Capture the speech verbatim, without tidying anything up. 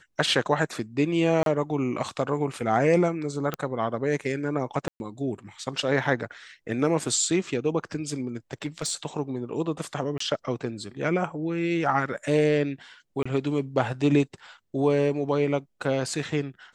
اشيك واحد في الدنيا، رجل اخطر رجل في العالم، نازل اركب العربيه كأن انا قاتل مأجور، ما حصلش اي حاجه. انما في الصيف يا دوبك تنزل من التكييف بس، تخرج من الاوضه تفتح باب الشقه وتنزل، يا لهوي عرقان، والهدوم اتبهدلت، وموبايلك سخن،